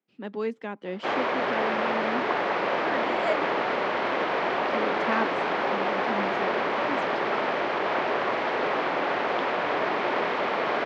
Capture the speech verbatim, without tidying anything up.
My boys got their shit together. Taps.